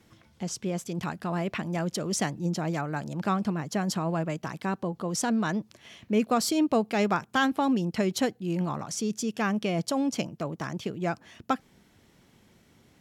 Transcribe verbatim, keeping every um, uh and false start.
S B S 電台各位朋友早晨，現在由梁焱剛同埋張楚慧為大家報告新聞。美國宣布計劃單方面退出與俄羅斯之間嘅中程導彈條約。北